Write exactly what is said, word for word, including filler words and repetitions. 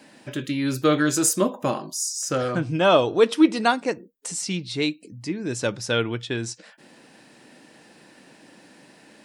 To use boogers as smoke bombs. So no, which we did not get to see Jake do this episode, which is